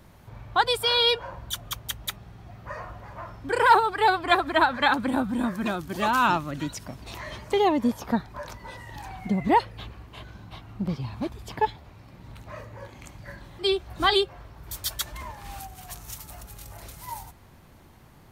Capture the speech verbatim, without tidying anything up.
Odyssey! Браво, браво, браво, браво, браво, браво, браво, браво, браво, дідько. Браво, дідько. Добре? Браво, дідько. Ді, малі.